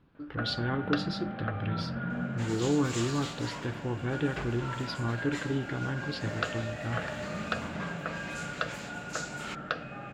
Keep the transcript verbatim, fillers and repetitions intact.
Prossa ja alguse septembris mil Lower juhatas Defoe väljakul Inglismaa kõrgliiga mängus Evertoniga.